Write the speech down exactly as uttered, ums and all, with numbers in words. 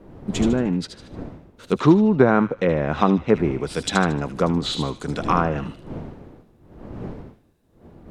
empty lanes. The cool, damp air hung heavy with the tang of gun smoke and iron.